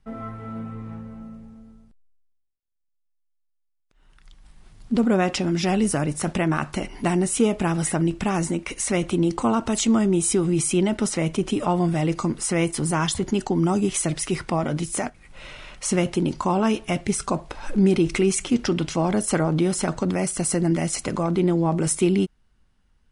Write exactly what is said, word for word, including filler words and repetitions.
Dobro večer vam želi Zorica Premate. Danas je pravoslavni praznik Sveti Nikola, pa ćemo emisiju Visine posvetiti ovom velikom svecu zaštitniku mnogih srpskih porodica. Sveti Nikolaj, episkop Miriklijski, čudotvorac, rodio se oko dvesta sedamdesete godine u oblasti Ilije.